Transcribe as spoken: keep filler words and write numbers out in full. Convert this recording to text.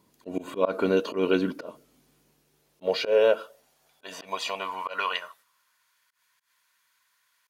On vous fera connaître le résultat. Mon cher, les émotions ne vous valent rien.